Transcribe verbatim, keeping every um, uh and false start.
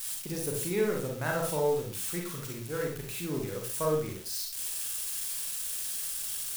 It is the fear of the manifold and frequently very peculiar phobias.